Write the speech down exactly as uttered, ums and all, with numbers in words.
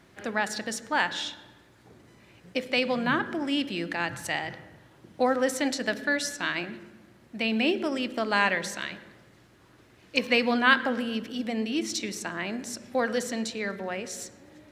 the rest of his flesh. If they will not believe you, God said, or listen to the first sign, they may believe the latter sign. If they will not believe even these two signs or listen to your voice,